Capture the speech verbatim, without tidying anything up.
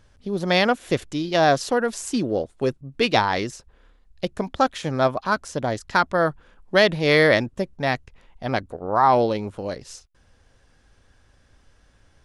He was a man of fifty, a sort of sea-wolf with big eyes, a complexion of oxidized copper, red hair and thick neck, and a growling voice.